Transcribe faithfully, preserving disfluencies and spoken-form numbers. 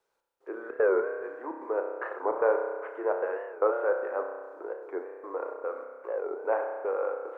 اليوم آخر مرة حكينا على دراسة بأهم كيف نحن